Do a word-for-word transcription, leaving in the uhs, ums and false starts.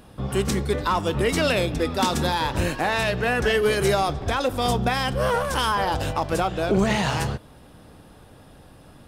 Did you could have a ding-a-ling because, uh, hey, baby, with your telephone man, up and under. Well.